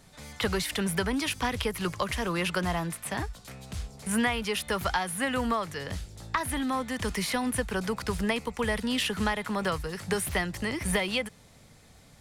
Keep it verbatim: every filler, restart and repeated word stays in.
Czegoś, w czym zdobędziesz parkiet lub oczarujesz go na randce? Znajdziesz to w Azylu Mody. Azyl Mody to tysiące produktów najpopularniejszych marek modowych, dostępnych za jeden...